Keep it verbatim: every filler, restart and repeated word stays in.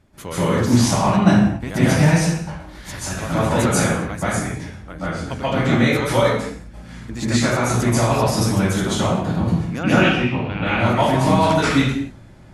Freud muss Sahne. Wie hat der geheißen? Ich weiß nicht. Aber ich bin mega gefreut. Und das ist einfach so ein bisschen Anlass, dass wir jetzt wieder starten, oder? Ja, ja, ja. Am Anfang mit